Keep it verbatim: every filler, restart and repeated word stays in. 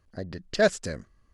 I detest him.